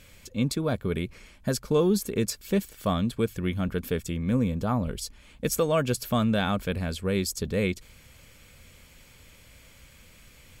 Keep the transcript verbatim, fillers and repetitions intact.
into equity has closed its fifth fund with three hundred fifty million dollars. It's the largest fund the outfit has raised to date.